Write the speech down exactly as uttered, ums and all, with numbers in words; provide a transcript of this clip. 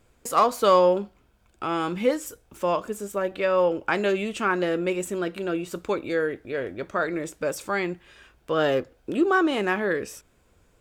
It's also um his fault, because it's like, yo, I know you trying to make it seem like, you know, you support your your your partner's best friend, but you my man, not hers.